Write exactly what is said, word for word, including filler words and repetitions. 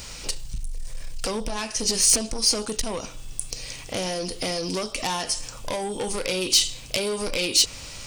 Go back to just simple SOHCAHTOA and, and look at O over H, A over H.